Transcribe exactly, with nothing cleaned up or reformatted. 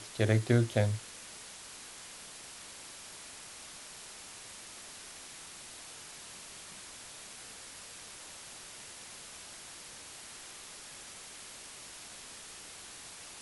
Gerek de yok yani.